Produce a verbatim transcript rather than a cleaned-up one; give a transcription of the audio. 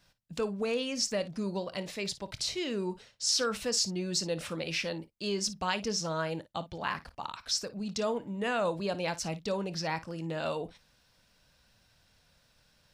the ways that Google and Facebook too surface news and information is by design a black box that we don't know, we on the outside don't exactly know